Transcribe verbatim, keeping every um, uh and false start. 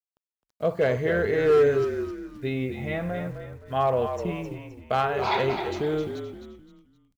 Okay, here is the Hammond Model T five eighty-two.